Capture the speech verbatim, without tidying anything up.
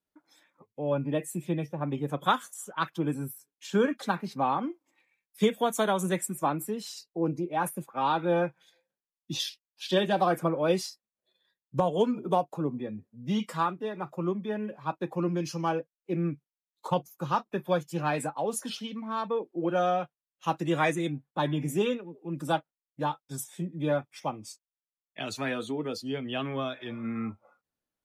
Und die letzten vier Nächte haben wir hier verbracht. Aktuell ist es schön knackig warm. Februar zweitausendsechsundzwanzig. Und die erste Frage, ich stelle sie einfach jetzt mal euch. Warum überhaupt Kolumbien? Wie kamt ihr nach Kolumbien? Habt ihr Kolumbien schon mal im Kopf gehabt, bevor ich die Reise ausgeschrieben habe? Oder habt ihr die Reise eben bei mir gesehen und gesagt, ja, das finden wir spannend? Ja, es war ja so, dass wir im Januar in